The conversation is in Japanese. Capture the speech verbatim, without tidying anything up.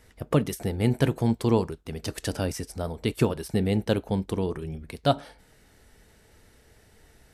やっぱりですね、メンタルコントロールってめちゃくちゃ大切なので、今日はですね、メンタルコントロールに向けた